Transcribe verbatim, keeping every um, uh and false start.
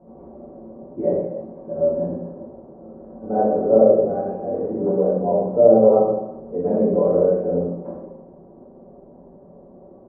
Yes, there are many. And that's a perfect match, and if you went on further in any direction,